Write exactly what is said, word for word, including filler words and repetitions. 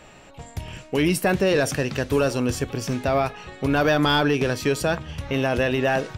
Muy distante de las caricaturas donde se presentaba un ave amable y graciosa, en la realidad